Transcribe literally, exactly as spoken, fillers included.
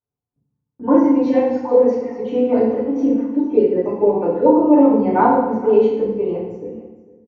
Мы замечаем склонность к изучению альтернативных путей для такого договора вне рамок настоящей Конференции.